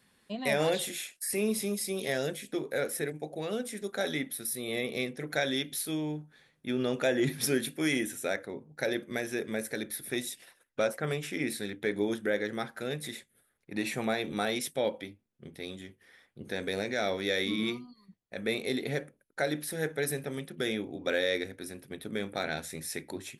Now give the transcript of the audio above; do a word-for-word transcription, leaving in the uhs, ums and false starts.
Bem É legal. antes, sim, sim, sim, é antes do, é, seria um pouco antes do Calypso, assim, é entre o Calypso e o não Calypso, tipo isso, saca? O Calypso, mas, é- mas Calypso fez basicamente isso, ele pegou os bregas marcantes e deixou mais, mais pop, entende? Então é bem legal, e aí Hum, é bem, ele, rep- Calypso representa muito bem o, o brega, representa muito bem o Pará, assim, você curte